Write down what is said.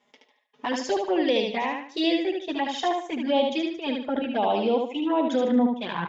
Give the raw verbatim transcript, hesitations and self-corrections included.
Al suo collega chiese che lasciasse due agenti nel corridoio fino a giorno chiaro.